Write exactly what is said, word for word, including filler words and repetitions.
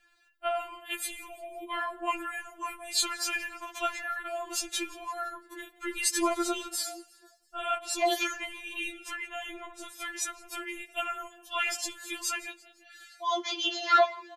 Um, if you are wondering why we so excited about playing our listen to our previous two episodes, uh, episode thirty, thirty-nine, thirty-seven, thirty, I don't know, why is two feels like it? Well, maybe, um,